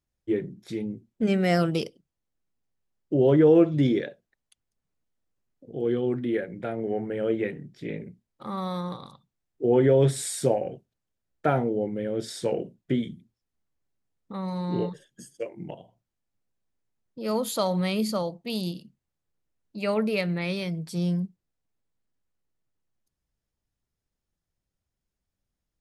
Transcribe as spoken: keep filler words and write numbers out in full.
眼睛，你没有脸。我有脸，我有脸，但我没有眼睛。嗯，我有手，但我没有手臂。我嗯，是什么？有手没手臂，有脸没眼睛。